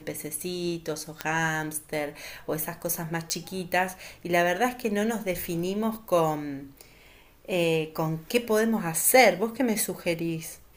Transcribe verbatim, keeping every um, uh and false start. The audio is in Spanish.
pececitos o hámster o esas cosas más chiquitas, y la verdad es que no nos definimos con, eh, con qué podemos hacer. ¿Vos qué me sugerís?